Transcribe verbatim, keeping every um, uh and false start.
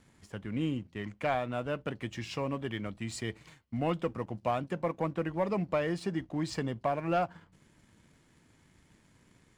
gli Stati Uniti e il Canada, perché ci sono delle notizie molto preoccupanti per quanto riguarda un paese di cui se ne parla